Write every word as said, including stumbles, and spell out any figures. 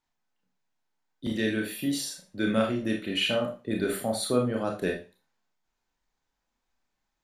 Il est le fils de Marie Desplechin et de François Muratet.